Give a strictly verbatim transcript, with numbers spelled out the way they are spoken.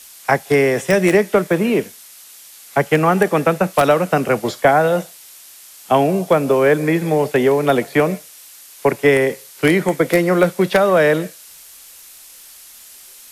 a que sea directo al pedir, a que no ande con tantas palabras tan rebuscadas, aun cuando él mismo se lleva una lección, porque su hijo pequeño lo ha escuchado a él